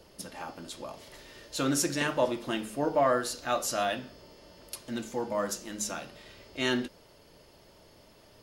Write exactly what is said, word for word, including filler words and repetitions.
that happen as well. So in this example, I'll be playing four bars outside and then four bars inside. And